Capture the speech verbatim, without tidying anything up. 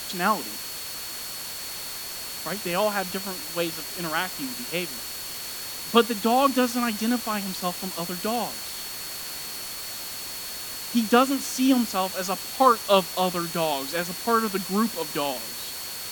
personality. Right? They all have different ways of interacting and behaving. But the dog doesn't identify himself from other dogs. He doesn't see himself as a part of other dogs, as a part of the group of dogs.